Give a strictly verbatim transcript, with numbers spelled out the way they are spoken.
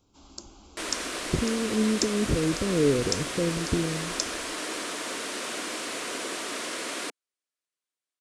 他应该回到我的身边